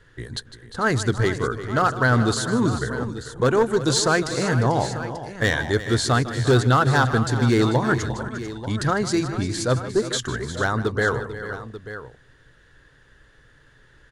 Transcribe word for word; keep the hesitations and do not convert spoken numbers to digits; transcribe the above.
ties the paper not round the smooth barrel, but over the sight and all. And if the sight does not happen to be a large one, he ties a piece of thick string round the barrel.